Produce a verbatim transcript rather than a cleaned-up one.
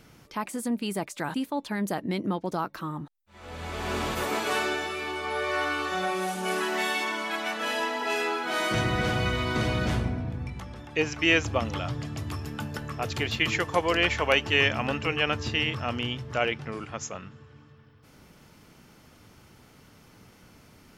Taxes and fees extra. See full terms at mint mobile dot com. S B S Bangla আজকের শীর্ষ খবরে সবাইকে আমন্ত্রণ জানাচ্ছি। আমি তারেক নুরুল হাসান।